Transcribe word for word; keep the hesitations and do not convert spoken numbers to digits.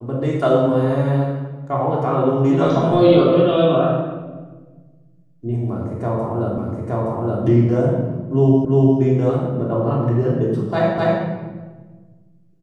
Mình đi từ mà, câu hỏi người ta là luôn đi Nhưng mà đến không bao mà. giờ tới nơi mà. Nhưng mà cái câu hỏi là mà cái câu hỏi là đi đến, luôn luôn đi đến, mình đâu nói là đi đến điểm xuất phát phát.